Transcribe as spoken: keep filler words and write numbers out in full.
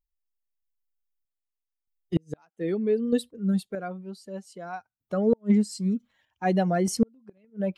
Exato, eu mesmo não es não esperava ver o C S A tão longe assim, ainda mais em cima do Grêmio, né,